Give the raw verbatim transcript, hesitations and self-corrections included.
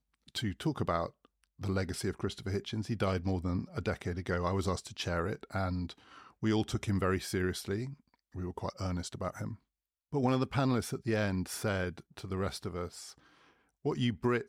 to talk about the legacy of Christopher Hitchens. He died more than a decade ago. I was asked to chair it, and we all took him very seriously. We were quite earnest about him. But one of the panelists at the end said to the rest of us, what you Brits